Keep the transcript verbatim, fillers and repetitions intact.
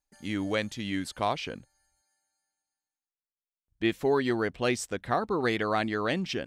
You went to use caution. Before you replace the carburetor on your engine,